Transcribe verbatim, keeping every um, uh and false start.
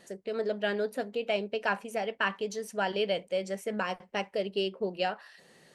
सकते हो। मतलब रणोत्सव के टाइम पे काफी सारे पैकेजेस वाले रहते हैं, जैसे बैकपैक करके एक हो गया,